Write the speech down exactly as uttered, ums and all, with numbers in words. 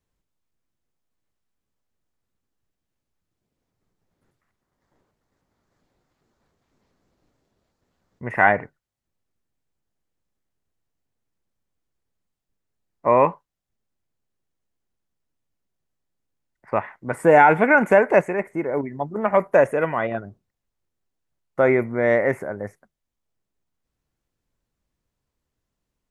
مش عارف. اه صح، بس على فكرة انت سألت أسئلة كتير قوي، المفروض نحط أسئلة معينة. طيب آه، اسأل اسأل.